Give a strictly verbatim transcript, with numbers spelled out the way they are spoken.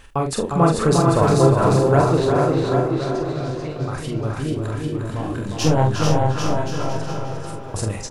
I took my prison Bible rather than Matthew, Matthew, Mark, and John, John, John, wasn't it?